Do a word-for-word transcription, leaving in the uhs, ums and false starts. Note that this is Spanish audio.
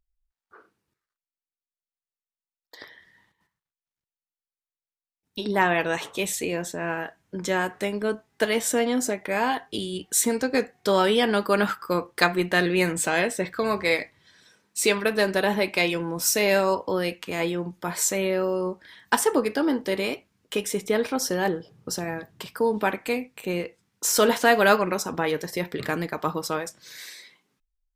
Y la verdad es que sí, o sea, ya tengo tres años acá y siento que todavía no conozco Capital bien, ¿sabes? Es como que siempre te enteras de que hay un museo o de que hay un paseo. Hace poquito me enteré que existía el Rosedal, o sea, que es como un parque que solo está decorado con rosas. Va, yo te estoy explicando y capaz vos sabes.